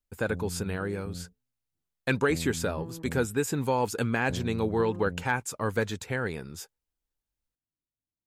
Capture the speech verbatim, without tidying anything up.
hypothetical scenarios. And brace yourselves, because this involves imagining a world where cats are vegetarians.